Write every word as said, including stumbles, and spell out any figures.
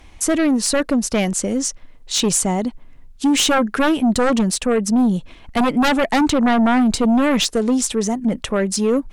Considering the circumstances, she said, you showed great indulgence towards me, and it never entered my mind to nourish the least resentment towards you.